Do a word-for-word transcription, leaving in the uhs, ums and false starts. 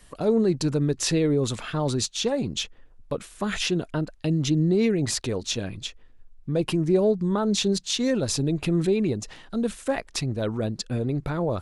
Not only do the materials of houses change, but fashion and engineering skill change, making the old mansions cheerless and inconvenient and affecting their rent-earning power.